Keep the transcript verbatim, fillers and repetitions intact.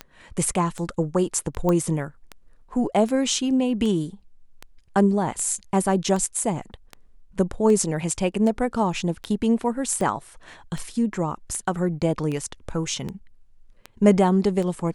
The scaffold awaits the poisoner, whoever she may be, unless, as I just said, the poisoner has taken the precaution of keeping for herself a few drops of her deadliest potion. Madame de Villefort